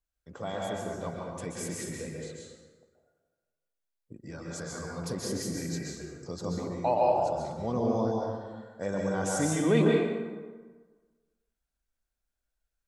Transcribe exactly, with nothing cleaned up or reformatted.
in classes that don't want to take sixty days. You understand? I don't want to take sixty days. So it's going to be all, it's going to be one-on-one. And then when I send you link,